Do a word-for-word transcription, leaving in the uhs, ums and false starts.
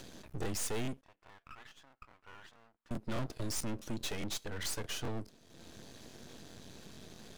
They say that their Christian conversion did not instantly change their sexual